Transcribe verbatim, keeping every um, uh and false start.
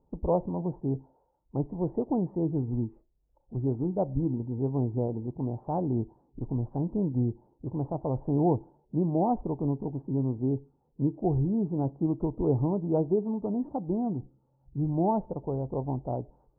próximo a você. Mas se você conhecer Jesus, o Jesus da Bíblia, dos Evangelhos, e começar a ler, e começar a entender, e começar a falar, Senhor, me mostra o que eu não estou conseguindo ver, me corrige naquilo que eu estou errando, e às vezes eu não estou nem sabendo, me mostra qual é a tua vontade.